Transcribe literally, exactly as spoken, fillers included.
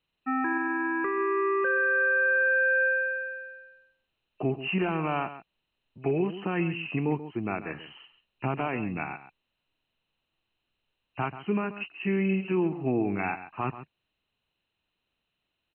こちらは防災下妻です。ただいま、竜巻注意情報が発